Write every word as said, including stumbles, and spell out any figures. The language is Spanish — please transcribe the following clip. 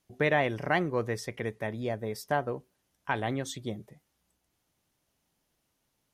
recupera el rango de Secretaría de Estado al año siguiente.